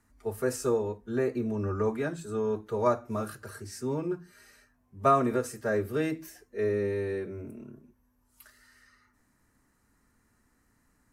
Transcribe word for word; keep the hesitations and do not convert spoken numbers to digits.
פרופסור לאימונולוגיה, שזו תורת מערכת החיסון באוניברסיטה העברית.